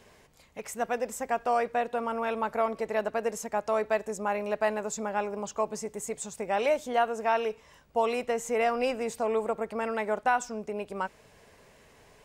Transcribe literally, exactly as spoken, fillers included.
εξήντα πέντε τοις εκατό υπέρ του Εμμανουέλ Μακρόν και τριάντα πέντε τοις εκατό υπέρ της Μαρίν Λεπέν έδωσε η μεγάλη δημοσκόπηση της Ipsos στη Γαλλία. Χιλιάδες Γάλλοι πολίτες σειραίουν ήδη στο Λούβρο προκειμένου να γιορτάσουν την νίκη Μακρόν.